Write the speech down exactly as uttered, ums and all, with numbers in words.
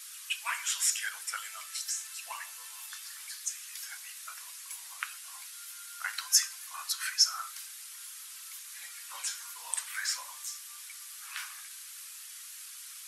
Why are you so scared of telling her these things? Why? I don't know. Take it. I mean, I don't know. I don't know. I don't even know how to face her. You don't even know how to face her.